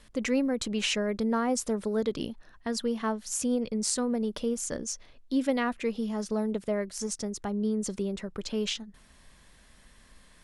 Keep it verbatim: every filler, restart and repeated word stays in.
The dreamer, to be sure, denies their validity, as we have seen in so many cases, even after he has learned of their existence by means of the interpretation.